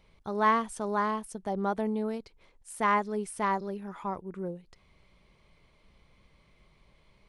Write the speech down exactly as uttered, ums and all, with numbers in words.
Alas, alas, if thy mother knew it, sadly, sadly her heart would rue it.